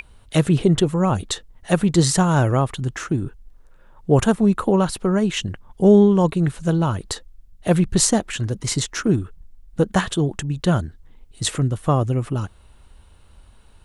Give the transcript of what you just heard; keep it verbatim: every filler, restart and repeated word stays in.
every hint of right, every desire after the true, whatever we call aspiration, all longing for the light, every perception that this is true, that that ought to be done, is from the Father of light.